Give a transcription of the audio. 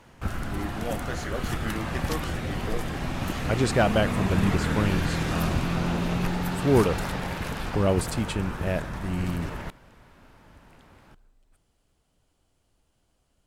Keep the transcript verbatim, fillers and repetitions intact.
I just got back from Bonita Springs, Florida, where I was teaching at the